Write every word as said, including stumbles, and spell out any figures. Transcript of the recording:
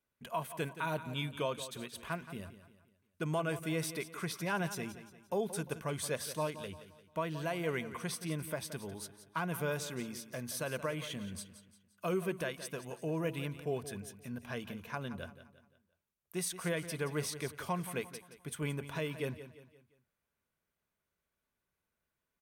and often add new gods to its pantheon. The monotheistic Christianity altered the process slightly by layering Christian festivals, anniversaries, and celebrations over dates that were already important in the pagan calendar. This created a risk of conflict between the pagan